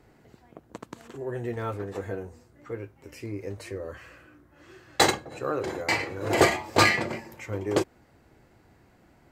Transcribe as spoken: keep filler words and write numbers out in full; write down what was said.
what we're going to do now is we're going to go ahead and put it, the tea into our jar that we got. And then try and do it.